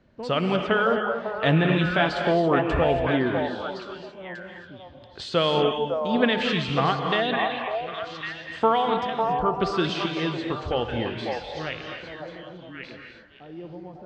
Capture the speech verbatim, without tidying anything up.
son with her, and then we fast forward twelve years. So even if she's not dead, for all intents and purposes, she is for twelve years. Right.